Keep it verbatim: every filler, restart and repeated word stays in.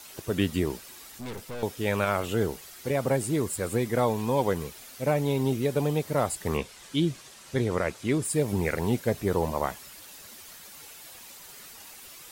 победил. Мир Толкиена ожил, преобразился, заиграл новыми, ранее неведомыми красками и превратился в мир Ника Перумова.